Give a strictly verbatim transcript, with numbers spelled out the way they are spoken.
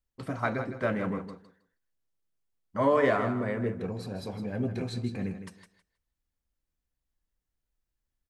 في الحاجات التانية برضه. اه يا عم، ايام الدراسة يا صاحبي، ايام الدراسة دي كانت